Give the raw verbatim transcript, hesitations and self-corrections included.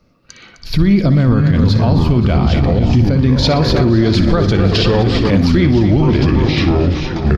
Three Americans also died defending South Korea's presidential, and three were wounded.